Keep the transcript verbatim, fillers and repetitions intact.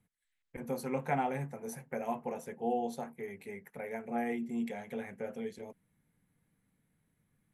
Entonces los canales están desesperados por hacer cosas que, que traigan rating y que hagan que la gente vea televisión